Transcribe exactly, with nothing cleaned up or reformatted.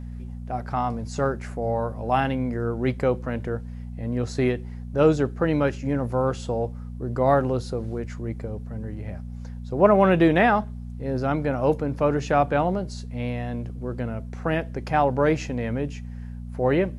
dot com and search for aligning your Ricoh printer, and you'll see it. Those are pretty much universal regardless of which Ricoh printer you have. So what I want to do now is I'm going to open Photoshop Elements, and we're going to print the calibration image for you.